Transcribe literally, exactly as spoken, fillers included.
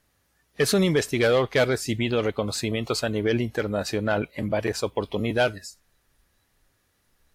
Es un investigador que ha recibido reconocimientos a nivel internacional en varias oportunidades.